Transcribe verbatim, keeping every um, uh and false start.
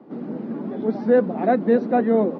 उससे भारत देश का जो